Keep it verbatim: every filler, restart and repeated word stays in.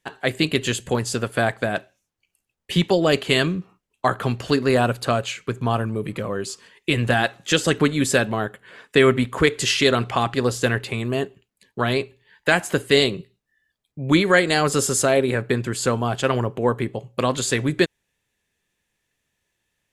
I think it just points to the fact that people like him are completely out of touch with modern moviegoers, in that, just like what you said, Mark, they would be quick to shit on populist entertainment, right? That's the thing. We right now as a society have been through so much. I don't want to bore people, but I'll just say we've been